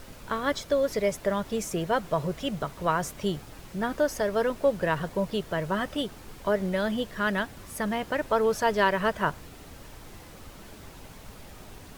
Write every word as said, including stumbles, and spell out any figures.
आज तो उस रेस्तरां की सेवा बहुत ही बकवास थी। ना तो सर्वरों को ग्राहकों की परवाह थी और न ही खाना समय पर परोसा जा रहा था।